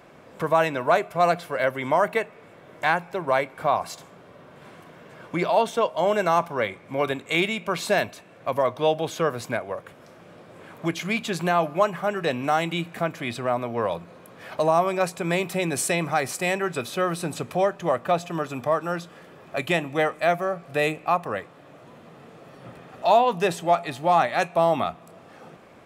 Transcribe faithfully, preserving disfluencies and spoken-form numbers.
providing the right products for every market at the right cost. We also own and operate more than eighty percent of our global service network, which reaches now one hundred ninety countries around the world, allowing us to maintain the same high standards of service and support to our customers and partners, again, wherever they operate. All of this is why, at Bauma,